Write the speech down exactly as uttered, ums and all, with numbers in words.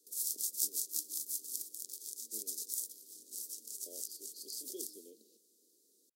すごいですよね。